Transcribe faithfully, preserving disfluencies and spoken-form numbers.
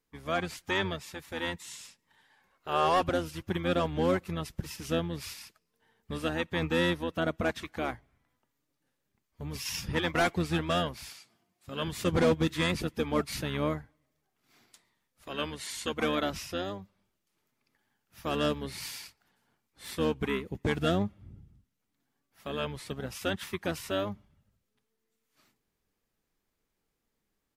e vários temas referentes a obras de primeiro amor que nós precisamos nos arrepender e voltar a praticar. Vamos relembrar com os irmãos. Falamos sobre a obediência ao temor do Senhor. Falamos sobre a oração. Falamos sobre o perdão. Falamos sobre a santificação.